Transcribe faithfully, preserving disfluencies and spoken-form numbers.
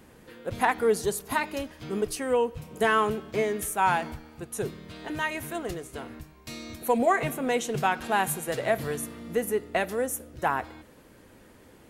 The packer is just packing the material down inside the tube. And now your filling is done. For more information about classes at Everest, visit everest dot